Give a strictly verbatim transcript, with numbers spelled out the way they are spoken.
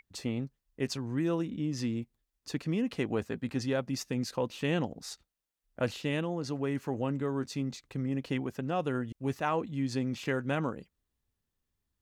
routine, it's really easy to communicate with it because you have these things called channels. A channel is a way for one Go routine to communicate with another without using shared memory.